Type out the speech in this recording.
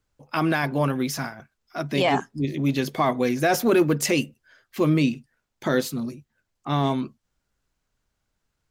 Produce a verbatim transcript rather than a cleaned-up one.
I'm not going to resign. I think yeah. we, we just part ways. That's what it would take for me personally. Um,